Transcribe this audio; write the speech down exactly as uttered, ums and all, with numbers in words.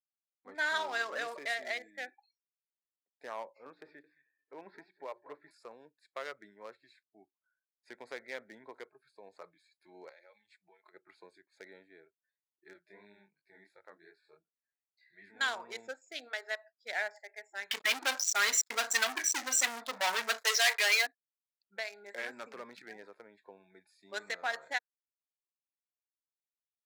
Mas, não, tipo, eu, eu, eu é, se... é, é... Tem algo, eu não sei se, eu não sei se, tipo, a profissão se paga bem. Eu acho que, tipo, você consegue ganhar bem em qualquer profissão, sabe? Se tu é realmente bom em qualquer profissão, você consegue ganhar dinheiro. Eu tenho, tenho isso na cabeça, sabe? Mesmo não, não, isso sim, mas é porque acho que a questão é que tem profissões que você não precisa ser muito bom e você já ganha bem mesmo É, assim. naturalmente bem, exatamente, como medicina. Você pode ser